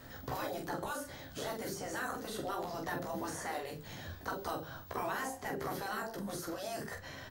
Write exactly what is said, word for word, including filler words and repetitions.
повинні також вжити всі заходи, щоб нам було тепло в оселі. Тобто провести профілактику своїх